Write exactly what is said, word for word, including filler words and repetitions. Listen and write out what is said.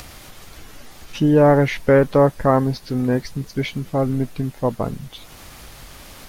Vier Jahre später kam es zum nächsten Zwischenfall mit dem Verband.